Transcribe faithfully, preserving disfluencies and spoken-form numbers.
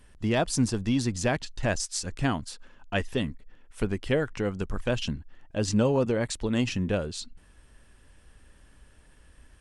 The absence of these exact tests accounts, I think, for the character of the profession, as no other explanation does.